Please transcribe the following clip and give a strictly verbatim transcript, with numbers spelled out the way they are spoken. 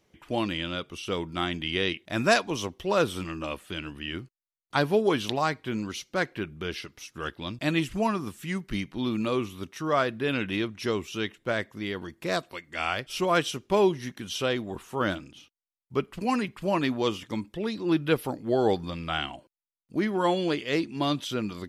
twenty in episode ninety-eight, and that was a pleasant enough interview. I've always liked and respected Bishop Strickland, and he's one of the few people who knows the true identity of Joe Sixpack, the Every Catholic Guy, so I suppose you could say we're friends. But twenty twenty was a completely different world than now. We were only eight months into the